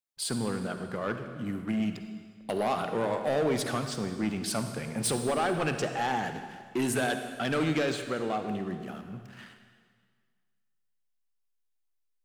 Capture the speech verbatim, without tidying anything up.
similar in that regard. You read a lot, or are always constantly reading something. And so what I wanted to add is that I know you guys read a lot when you were young.